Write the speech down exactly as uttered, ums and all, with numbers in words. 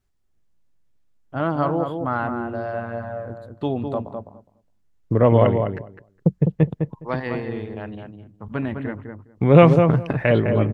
انا هروح مع ال- الثوم طبعا. برافو عليك. والله يعني ربنا يكرمك. برافو. حلو برضه.